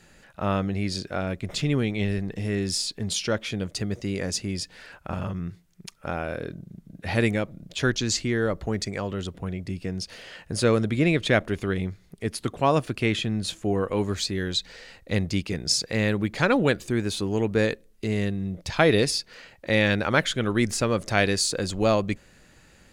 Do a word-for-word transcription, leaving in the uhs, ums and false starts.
Um, and he's uh, continuing in his instruction of Timothy as he's um, uh, heading up churches here, appointing elders, appointing deacons. And so in the beginning of chapter three, it's the qualifications for overseers and deacons. And we kind of went through this a little bit in Titus, and I'm actually going to read some of Titus as well.